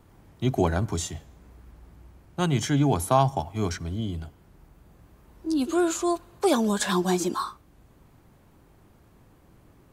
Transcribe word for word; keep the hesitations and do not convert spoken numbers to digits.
你果然不信。那你质疑我撒谎又有什么意义呢？你不是说不想跟我扯上关系吗？